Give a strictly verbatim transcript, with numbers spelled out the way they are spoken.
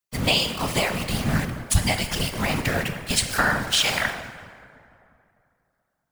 The name of their Redeemer, phonetically rendered, is Kershare.